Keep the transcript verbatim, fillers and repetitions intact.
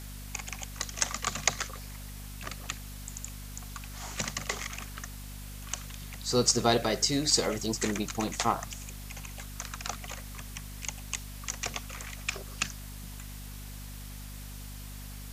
So let's divide it by two, so everything's going to be zero point five.